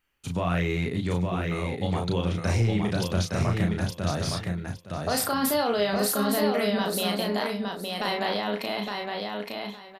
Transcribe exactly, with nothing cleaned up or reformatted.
vai jonkun oma tuotos, että hei, mitäs tästä rakennettaisiin. Olisikohan se ollut jonkun semmoisen ryhmän mietintä päivän jälkeen? Päivän jälkeen.